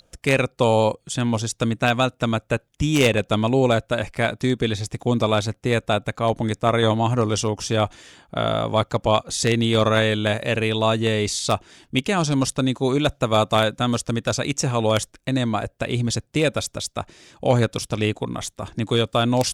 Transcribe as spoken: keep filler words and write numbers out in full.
kertoo semmoisista, mitä ei välttämättä tiedetä. Mä luulen, että ehkä tyypillisesti kuntalaiset tietää, että kaupunki tarjoaa mahdollisuuksia äh, vaikkapa senioreille eri lajeissa. Mikä on semmoista niin kuin yllättävää tai tämmöistä, mitä sä itse haluaisit enemmän, että ihmiset tietäisi tästä ohjatusta liikunnasta? Niin kuin jotain